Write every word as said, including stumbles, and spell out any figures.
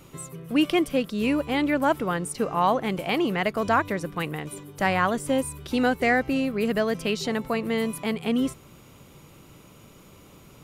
We can take you and your loved ones to all and any medical doctor's appointments, dialysis, chemotherapy, rehabilitation appointments, and any